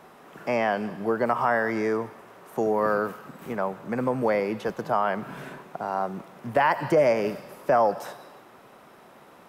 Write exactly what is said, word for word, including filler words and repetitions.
and we're going to hire you for, you know, minimum wage at the time. Um, that day felt